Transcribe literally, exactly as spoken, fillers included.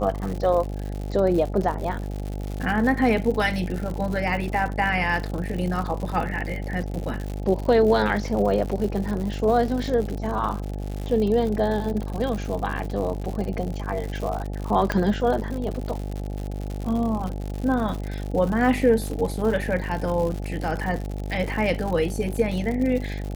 他们就就也不咋样啊。那他也不管你比如说工作压力大不大呀，同事领导好不好啥的，他也不管？不会问，而且我也不会跟他们说，就是比较就宁愿跟朋友说吧，就不会跟家人说，然后可能说了他们也不懂。哦，那我妈是我所有的事儿她都知道，她哎她也给我一些建议，但是